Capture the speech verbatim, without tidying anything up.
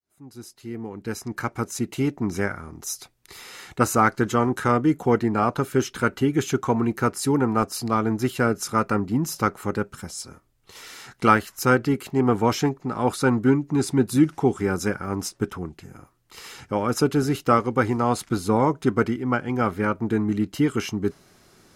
Waffensysteme und dessen Kapazitäten sehr ernst. Das sagte John Kirby, Koordinator für strategische Kommunikation im Nationalen Sicherheitsrat, am Dienstag vor der Presse. Gleichzeitig nehme Washington auch sein Bündnis mit Südkorea sehr ernst, betonte er. Er äußerte sich darüber hinaus besorgt über die immer enger werdenden militärischen Beziehungen